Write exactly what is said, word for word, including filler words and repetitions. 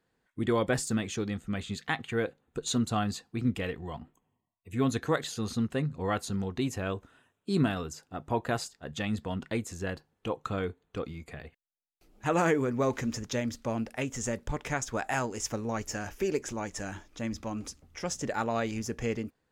We do our best to make sure the information is accurate, but sometimes we can get it wrong. If you want to correct us on something or add some more detail, email us at podcast at jamesbond a to z dot co dot uk. Hello and welcome to the James Bond A to Z podcast, where L is for lighter, Felix Leiter, James Bond's trusted ally who's appeared in